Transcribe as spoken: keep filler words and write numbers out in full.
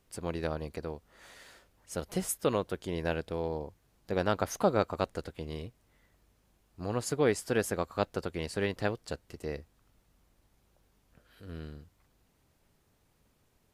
つもりではあるんやけど、そのテストの時になると、だからなんか負荷がかかった時に、ものすごいストレスがかかった時にそれに頼っちゃってて、うん。